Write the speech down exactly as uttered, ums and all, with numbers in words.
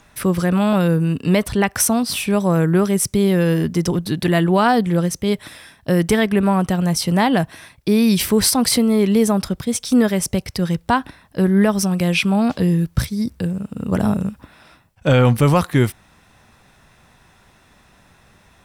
Il faut vraiment euh, mettre l'accent sur euh, le respect euh, des, de, de la loi, le respect euh, des règlements internationaux, et il faut sanctionner les entreprises qui ne respecteraient pas euh, leurs engagements euh, pris. Euh, voilà. Euh, on peut voir que